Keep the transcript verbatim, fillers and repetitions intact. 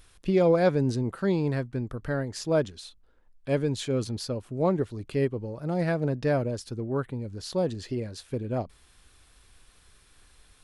P O Evans and Crean have been preparing sledges. Evans shows himself wonderfully capable, and I haven't a doubt as to the working of the sledges he has fitted up.